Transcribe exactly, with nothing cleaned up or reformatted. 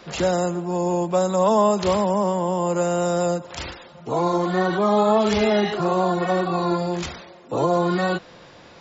کرب و بلا دارد با نوای کاربان با